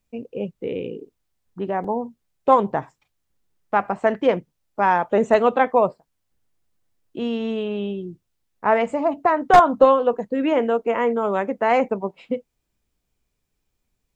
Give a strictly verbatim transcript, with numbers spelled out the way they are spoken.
este, digamos, tontas, para pasar el tiempo, para pensar en otra cosa. Y a veces es tan tonto lo que estoy viendo que, ay, no, voy a quitar esto porque